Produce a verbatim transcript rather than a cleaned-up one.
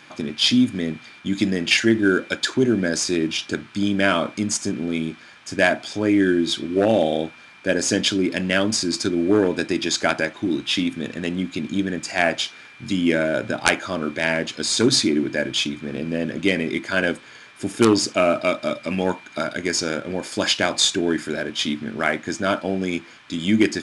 an achievement, you can then trigger a Twitter message to beam out instantly to that player's wall that essentially announces to the world that they just got that cool achievement. And then you can even attach the uh, the icon or badge associated with that achievement. And then again, it, it kind of fulfills a, a, a more, uh, I guess, a, a more fleshed out story for that achievement, right? Because not only do you get to